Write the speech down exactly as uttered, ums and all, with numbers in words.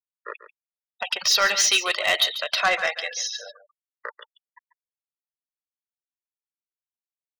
I can sort of see what edge the Tyvek is.